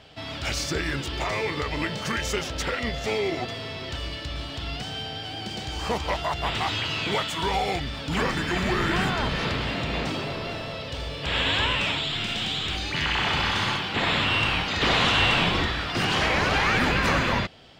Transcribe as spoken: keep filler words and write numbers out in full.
A Saiyan's power level increases tenfold! What's wrong? Running away?